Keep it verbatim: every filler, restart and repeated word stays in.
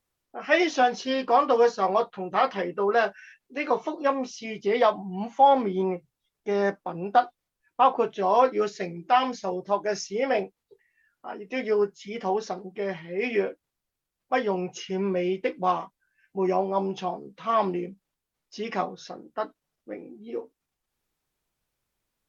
喺上次講到嘅時候，我同大家提到咧，呢個福音使者有五方面嘅品德，包括咗要承擔受託嘅使命，啊，亦都要指討神嘅喜悅，不用諂媚的話，沒有暗藏貪念，只求神得榮耀。